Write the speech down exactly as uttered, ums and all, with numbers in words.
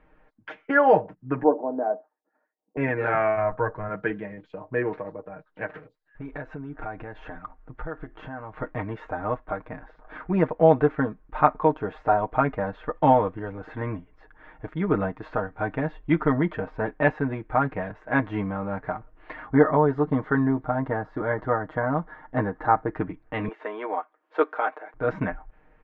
killed the Brooklyn Nets in yeah. uh, Brooklyn, a big game. So maybe we'll talk about that after this. The S and E Podcast Channel, the perfect channel for any style of podcast. We have all different pop culture style podcasts for all of your listening needs. If you would like to start a podcast, you can reach us at s and e podcast at gmail dot com. We are always looking for new podcasts to add to our channel, and the topic could be anything you want. So contact us now.